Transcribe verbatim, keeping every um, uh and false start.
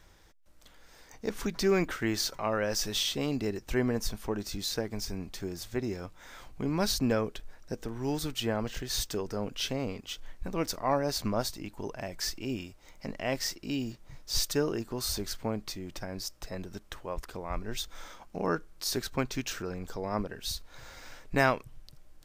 If we do increase R S as Shane did at three minutes and forty-two seconds into his video, we must note that the rules of geometry still don't change. In other words, R S must equal X E, and X E still equals six point two times ten to the twelfth kilometers, or six point two trillion kilometers. Now,